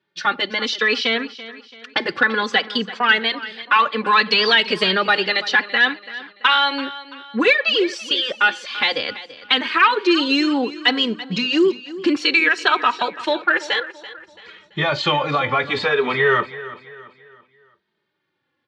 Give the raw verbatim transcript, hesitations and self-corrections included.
Trump administration and the criminals that keep criming out in broad daylight because ain't nobody going to check them. Um, where do you see us headed? And how do you, I mean, do you consider yourself a hopeful person? Yeah, so like like you said, when you're